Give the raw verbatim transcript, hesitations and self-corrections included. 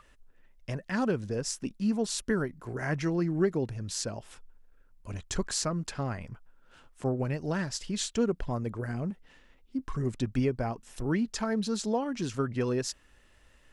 And out of this the evil spirit gradually wriggled himself. But it took some time, for when at last he stood upon the ground, he proved to be about three times as large as Virgilius,